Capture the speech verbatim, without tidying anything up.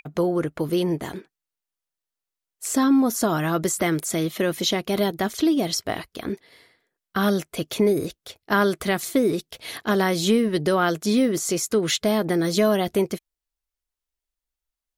bor på vinden. Sam och Sara har bestämt sig för att försöka rädda fler spöken. All teknik, all trafik, alla ljud och allt ljus i storstäderna gör att det inte